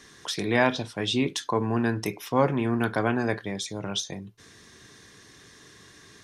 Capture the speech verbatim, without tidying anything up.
Auxiliars afegits com un antic forn i una cabana de creació recent.